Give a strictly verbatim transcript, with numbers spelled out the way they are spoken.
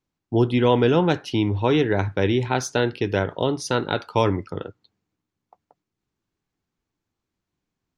مدیرعاملان و تیمهای رهبری هستند که در آن صنعت کار می کنند.